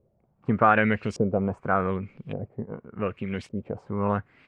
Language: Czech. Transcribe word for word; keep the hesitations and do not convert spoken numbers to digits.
tím pádem jako jsem tam nestrávil nějak velké množství času, ale